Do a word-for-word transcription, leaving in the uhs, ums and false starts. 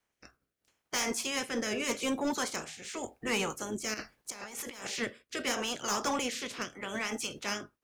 但七月份的月均工作小时数略有增加。贾维斯表示，这表明劳动力市场仍然紧张。